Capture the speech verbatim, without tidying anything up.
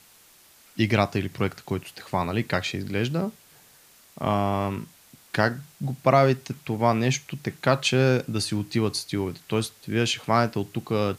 играта или проекта, който сте хванали, как ще изглежда. А, как го правите това нещо така, че да си отиват стиловете? Тоест, вие ще хванете от тук